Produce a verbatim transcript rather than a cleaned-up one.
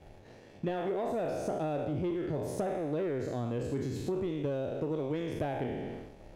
Now, we also have a behavior called cycle layers on this, which is flipping the, the little wings back and